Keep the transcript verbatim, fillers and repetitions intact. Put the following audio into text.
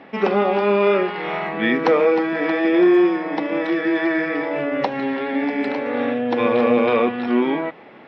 বিদায়